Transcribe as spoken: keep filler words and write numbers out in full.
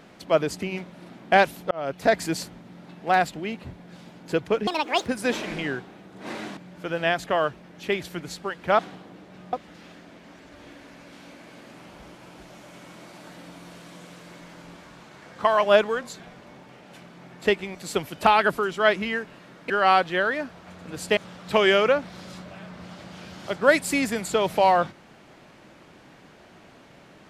by this team at uh, Texas last week to put him in a great position here for the NASCAR chase for the Sprint Cup. Carl Edwards taking to some photographers right here in the garage area in the stand. Toyota. A great season so far